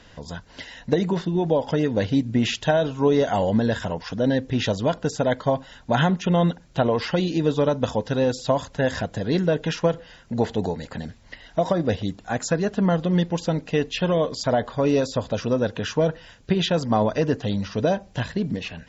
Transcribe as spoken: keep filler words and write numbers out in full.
در این گفتگو با آقای وحید بیشتر روی عوامل خراب شدن پیش از وقت سرک‌ها و همچنان تلاش‌های این وزارت به خاطر ساخت خط ریل در کشور گفتگو می‌کنیم. آقای وحید، اکثریت مردم می‌پرسند که چرا سرک‌های ساخته شده در کشور پیش از موعد تعیین شده تخریب میشن؟